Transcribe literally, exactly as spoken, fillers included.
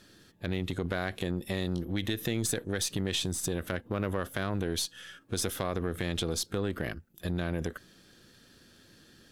and I need to go back and, and we did things that rescue missions did. In fact, one of our founders was the father of evangelist Billy Graham, and none of the